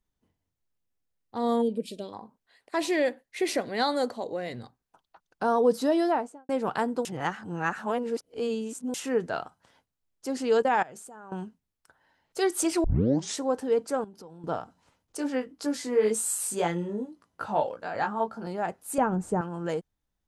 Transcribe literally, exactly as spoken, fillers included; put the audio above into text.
嗯，我不知道它是是什么样的口味呢？呃，我觉得有点像那种安东啊，嗯啊，我跟你说，诶，是的，就是有点像，就是其实我吃过特别正宗的，就是就是咸口的，然后可能有点酱香类。